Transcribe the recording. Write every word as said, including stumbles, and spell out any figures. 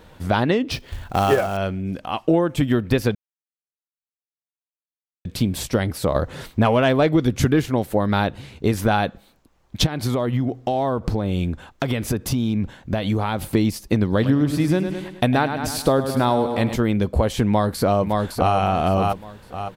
advantage um, yeah. or to your disadvantage. Team strengths are. Now, what I like with the traditional format is that chances are you are playing against a team that you have faced in the regular season, and that starts now entering the question marks of marks uh, of. Uh,